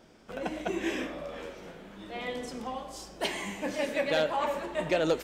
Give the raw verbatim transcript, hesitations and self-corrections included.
And some hearts. If you're gonna cough. Gotta look